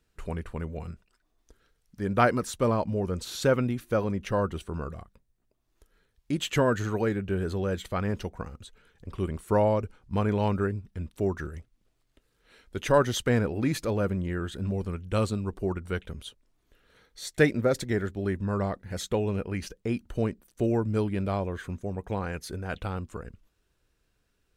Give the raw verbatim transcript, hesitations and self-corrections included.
twenty twenty-one. The indictments spell out more than seventy felony charges for Murdoch. Each charge is related to his alleged financial crimes, including fraud, money laundering, and forgery. The charges span at least eleven years and more than a dozen reported victims. State investigators believe Murdoch has stolen at least eight point four million dollars from former clients in that time frame.